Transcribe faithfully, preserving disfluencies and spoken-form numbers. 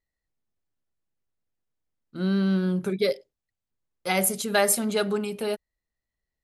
Hum, porque é, se tivesse um dia bonito, eu ia